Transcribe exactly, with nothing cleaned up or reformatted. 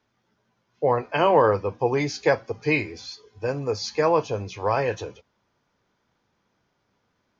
For an hour the police kept the peace, then the skeletons rioted.